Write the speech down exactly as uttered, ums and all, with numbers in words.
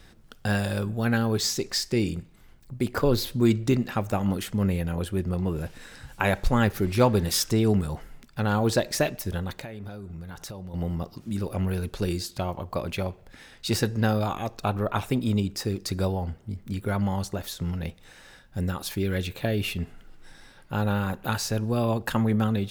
uh, when I was sixteen, because we didn't have that much money and I was with my mother, I applied for a job in a steel mill. And I was accepted, and I came home and I told my mum, look, I'm really pleased I've got a job. She said, no, I, I'd, I think you need to, to go on. Your grandma's left some money, and that's for your education. And I, I said, well, can we manage?